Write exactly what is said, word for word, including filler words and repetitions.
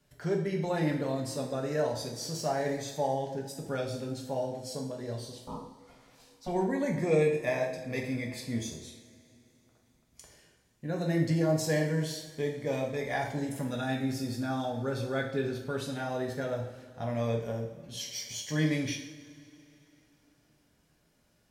could be blamed on somebody else. It's society's fault, it's the president's fault, it's somebody else's fault. So we're really good at making excuses. You know the name Deion Sanders, big uh, big athlete from the nineties. He's now resurrected his personality. He's got a, I don't know, a, a streaming,